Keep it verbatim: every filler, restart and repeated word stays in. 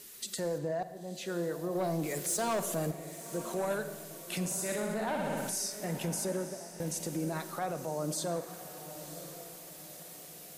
to the evidentiary ruling itself, and the court considered the evidence and considered the evidence to be not credible. And so